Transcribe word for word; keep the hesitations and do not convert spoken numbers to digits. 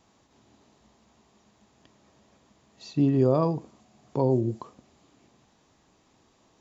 сериал паук